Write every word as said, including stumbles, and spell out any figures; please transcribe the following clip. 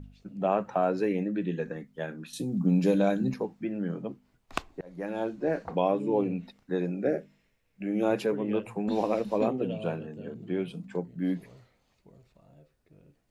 İşte daha taze yeni biriyle denk gelmişsin. Güncel halini çok bilmiyordum. Ya genelde bazı oyun tiplerinde dünya çapında turnuvalar falan da düzenleniyor. Biliyorsun çok büyük